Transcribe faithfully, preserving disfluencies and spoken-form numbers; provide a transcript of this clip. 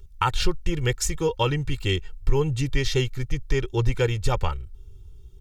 আটষট্টির Mexico অলিম্পিকে bronze জিতে সেই কৃতিত্বের অধিকারী জাপান